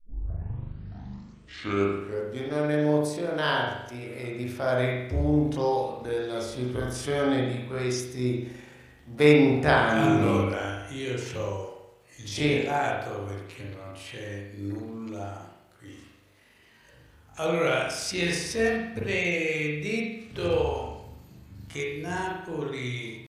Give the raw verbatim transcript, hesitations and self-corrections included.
Cerca di non emozionarti e di fare il punto della situazione di questi vent'anni. Allora, io so il sì. gelato perché non c'è nulla qui. Allora, si è sempre detto che Napoli